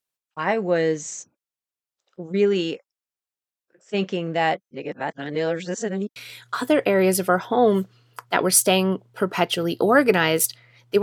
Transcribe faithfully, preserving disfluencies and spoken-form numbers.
I was really thinking that other areas of our home that were staying perpetually organized, they